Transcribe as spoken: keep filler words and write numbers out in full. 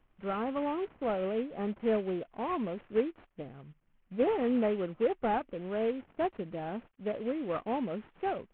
drive along slowly until we almost reached them. Then they would whip up and raise such a dust that we were almost choked.